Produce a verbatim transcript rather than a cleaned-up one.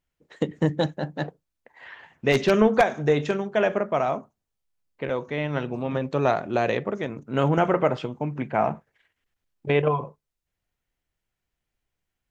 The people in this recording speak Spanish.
De hecho, nunca, de hecho, nunca la he preparado. Creo que en algún momento la, la haré porque no es una preparación complicada. Pero